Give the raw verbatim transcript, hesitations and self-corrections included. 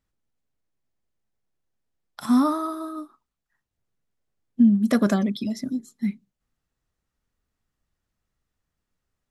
ああ、うん、見たことある気がします。はい。